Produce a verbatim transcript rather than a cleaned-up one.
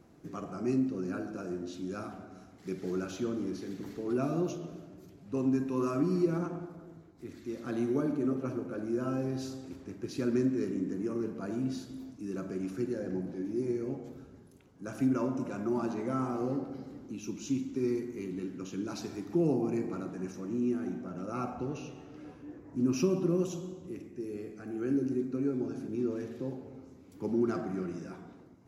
departamento de alta densidad de población y de centros poblados, donde todavía, este, al igual que en otras localidades, este, especialmente del interior del país y de la periferia de Montevideo, la fibra óptica no ha llegado y subsiste el, los enlaces de cobre para telefonía y para datos. Y nosotros, este, a nivel del directorio, hemos definido esto como una prioridad.